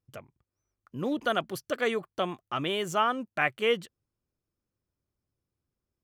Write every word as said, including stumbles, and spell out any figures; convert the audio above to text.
नूतनपुस्तकयुक्तम् Amazon package